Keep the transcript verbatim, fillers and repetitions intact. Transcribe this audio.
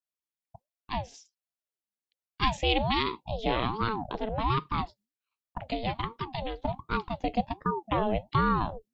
es afirma y yo, wow, afirma la paz, porque yo creo que tienes un hasta que te compro y todo.